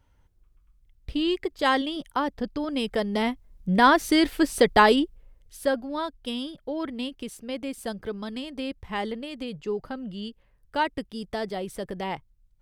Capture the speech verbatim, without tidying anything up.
ठीक चाल्लीं हत्थ धोने कन्नै ना सिर्फ स्टाई, सगुआं केईं होरनें किस्में दे संक्रमणें दे फैलने दे जोखम गी घट्ट कीता जाई सकदा ऐ।